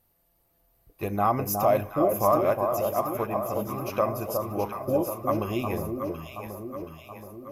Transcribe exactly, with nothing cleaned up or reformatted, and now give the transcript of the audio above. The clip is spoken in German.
Der Namensteil Hofer leitet sich ab von dem früheren Stammsitz Burghof am Regen.